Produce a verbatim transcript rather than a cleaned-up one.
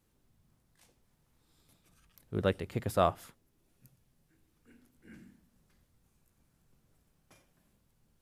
Who would like to kick us off?